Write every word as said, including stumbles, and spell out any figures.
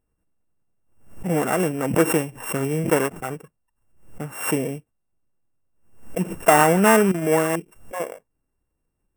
Morales, no, pues sí, muy interesante. Sí. Está un almuerzo.